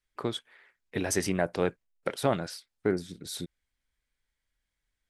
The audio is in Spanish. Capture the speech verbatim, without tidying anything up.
el asesinato de personas. Pues es